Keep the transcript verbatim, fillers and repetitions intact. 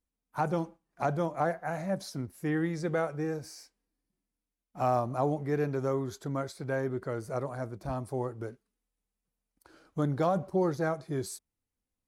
I don't, I don't, I, I have some theories about this. Um, I won't get into those too much today because I don't have the time for it, but when God pours out his